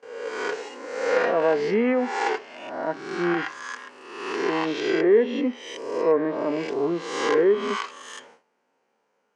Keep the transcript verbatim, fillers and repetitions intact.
Tá vazio. Aqui tem um colete. Provavelmente tá muito ruim esse colete.